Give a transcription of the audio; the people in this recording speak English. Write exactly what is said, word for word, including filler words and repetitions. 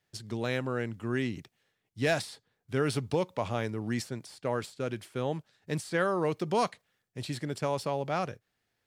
glamour and greed. Yes, there is a book behind the recent star-studded film, and Sarah wrote the book, and she's going to tell us all about it.